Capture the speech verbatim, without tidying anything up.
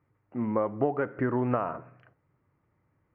бога Перуна.